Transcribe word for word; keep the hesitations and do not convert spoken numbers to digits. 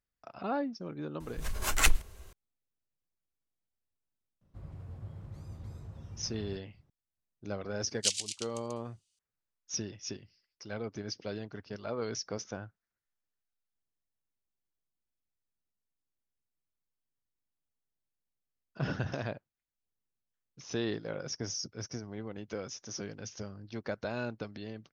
Ay, se me olvidó el nombre. Sí, la verdad es que Acapulco, sí, sí, claro, tienes playa en cualquier lado, es costa. Sí, la verdad es que es, es que es muy bonito, si te soy honesto. Yucatán también.